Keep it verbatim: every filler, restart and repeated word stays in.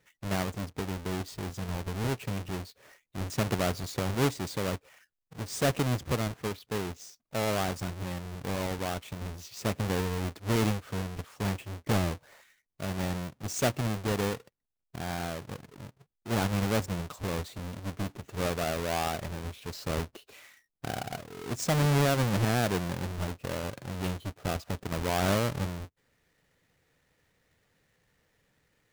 And now with these bigger races and all the rule changes, he incentivizes certain races. So, like, the second he's put on first base, all eyes on him. We're all watching his secondary leads, waiting for him to flinch and go. And then the second he did it, uh, yeah, I mean, it wasn't even close. He, he beat the throw by a lot, and it was just like, uh, it's something we haven't had in, in like a, a Yankee prospect in a while. And